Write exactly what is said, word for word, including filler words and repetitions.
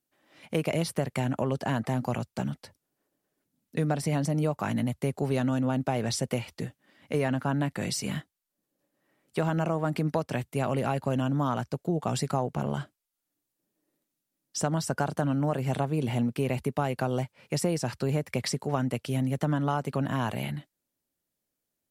Eikä Esterkään ollut ääntään korottanut. Ymmärsihän sen jokainen, ettei kuvia noin vain päivässä tehty, ei ainakaan näköisiä. Johanna rouvankin potrettia oli aikoinaan maalattu kuukausikaupalla. Samassa kartanon nuori herra Wilhelm kiirehti paikalle ja seisahtui hetkeksi kuvantekijän ja tämän laatikon ääreen.